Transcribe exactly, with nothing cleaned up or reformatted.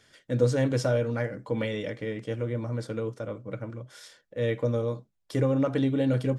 Entonces empecé a ver una comedia, que, que es lo que más me suele gustar, por ejemplo. Eh, cuando quiero ver una película y no quiero